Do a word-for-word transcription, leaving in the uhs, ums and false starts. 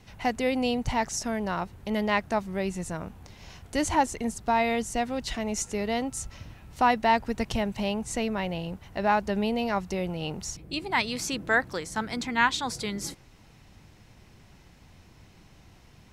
had their name tags torn off in an act of racism. This has inspired several Chinese students fight back with the campaign Say My Name about the meaning of their names. Even at U C Berkeley, some international students